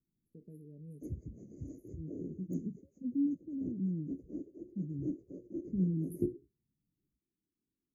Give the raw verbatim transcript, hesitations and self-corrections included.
人影が見えてる。初めからもう多分そうなんです。